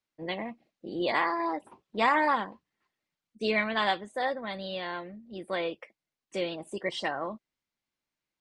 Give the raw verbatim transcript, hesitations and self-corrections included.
there? Yes, yeah. Do you remember that episode when he um he's like doing a secret show?